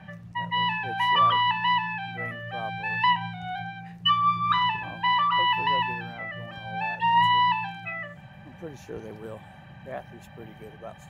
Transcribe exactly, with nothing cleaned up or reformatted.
It's like brain properly. Well, hopefully they'll get around doing all that eventually. I'm pretty sure they will. Catherine's pretty good about stuff.